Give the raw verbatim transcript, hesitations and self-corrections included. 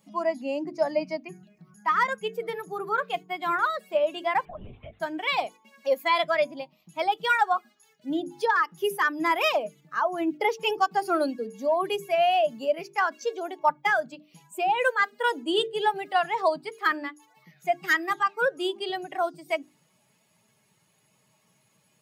पूरा गैंग चलैछति तार किछि दिन पूर्वरो केते जण सेडिगार पुलिस स्टेशन रे एफआईआर करैथिले हेले कि हबो निज आखि सामना रे आउ इंटरेस्टिंग कथा सुनंतु जोडी से गैरेजटा अछि जोडी कट्टा होछि सेडु मात्र दो किलोमीटर रे होछि थाना से थाना पाखरु दो किलोमीटर होछि से